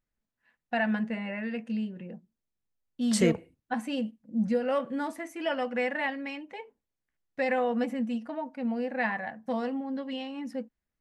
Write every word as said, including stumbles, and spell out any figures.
para mantener el equilibrio. Y yo, Sí, así, yo lo, no sé si lo logré realmente, pero me sentí como que muy rara. Todo el mundo bien en su